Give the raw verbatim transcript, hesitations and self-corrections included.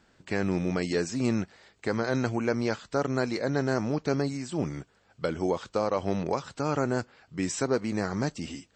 كانوا مميزين، كما أنه لم يختارنا لأننا متميزون، بل هو اختارهم واختارنا بسبب نعمته